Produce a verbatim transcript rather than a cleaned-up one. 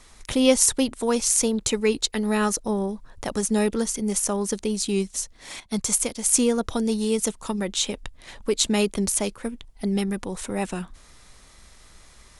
Clear's sweet voice seemed to reach and rouse all that was noblest in the souls of these youths, and to set a seal upon the years of comradeship, which made them sacred and memorable forever.